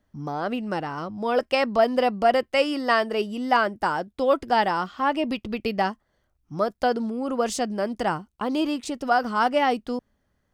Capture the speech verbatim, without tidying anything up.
ಮಾವಿನ್ ಮರ ಮೊಳ್ಕೆ ಬಂದ್ರೆ ಬರತ್ತೆ ಇಲ್ಲಾಂದ್ರೆ ಇಲ್ಲ ಅಂತ ತೋಟಗಾರ ಹಾಗೇ ಬಿಟ್ಬಿಟಿದ್ದ, ಮತ್ ಅದ್ ಮೂರು ವರ್ಷದ್ ನಂತ್ರ ಅನಿರೀಕ್ಷಿತವಾಗ್ ಹಾಗೇ ಆಯ್ತು.